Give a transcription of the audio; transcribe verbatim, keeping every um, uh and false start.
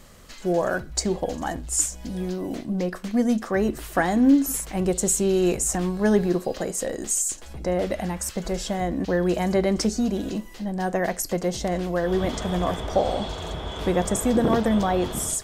for two whole months. You make really great friends and get to see some really beautiful places. I did an expedition where we ended in Tahiti and another expedition where we went to the North Pole. We got to see the Northern Lights.